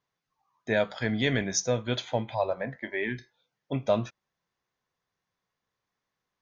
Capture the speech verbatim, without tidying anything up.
Der Premierminister wird vom Parlament gewählt und dann